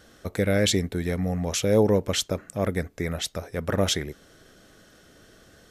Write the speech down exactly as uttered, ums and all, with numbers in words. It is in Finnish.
kerää esiintyjiä muun muassa Euroopasta, Argentiinasta ja Brasiliasta.